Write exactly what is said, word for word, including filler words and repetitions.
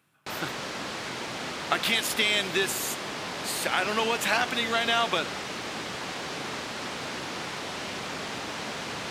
I can't stand this. I don't know what's happening right now, but